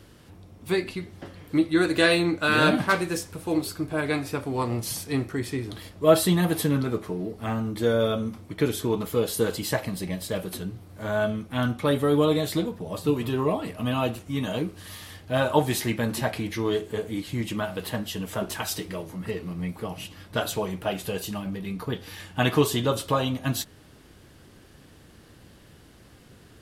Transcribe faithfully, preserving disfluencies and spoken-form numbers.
Vic, you, you're at the game. Uh, yeah. How did this performance compare against the other ones in pre-season? Well, I've seen Everton and Liverpool, and um, we could have scored in the first thirty seconds against Everton, um, and played very well against Liverpool. I thought we did all right. I mean, I, you know, uh, obviously Benteke drew a, a huge amount of attention. A fantastic goal from him. I mean, gosh, that's why he pays thirty-nine million quid. And of course, he loves playing and.